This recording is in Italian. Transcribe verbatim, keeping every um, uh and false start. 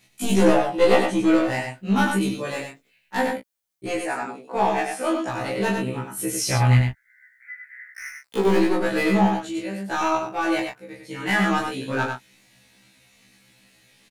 Titolo dell'articolo è Matricole agli esami, come affrontare la prima sessione. Tutto quello di cui parleremo oggi in realtà vale anche per chi non è una matricola.